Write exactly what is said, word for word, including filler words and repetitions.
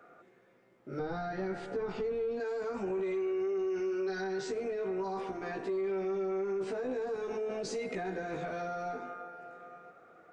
ما يفتح الله للناس من رحمة فلا ممسك لها